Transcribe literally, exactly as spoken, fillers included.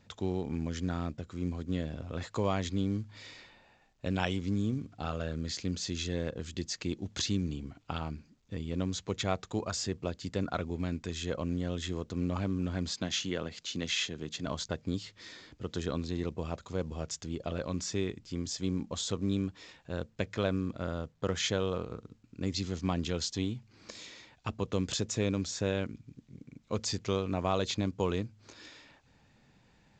možná takovým hodně lehkovážným, naivním, ale myslím si, že vždycky upřímným. A jenom zpočátku asi platí ten argument, že on měl život mnohem, mnohem snazší a lehčí než většina ostatních, protože on zdědil pohádkové bohatství, ale on si tím svým osobním peklem prošel nejdříve v manželství a potom přece jenom se ocitl na válečném poli.